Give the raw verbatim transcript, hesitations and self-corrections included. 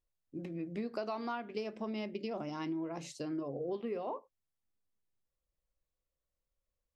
B- büyük adamlar bile yapamayabiliyor yani uğraştığında oluyor.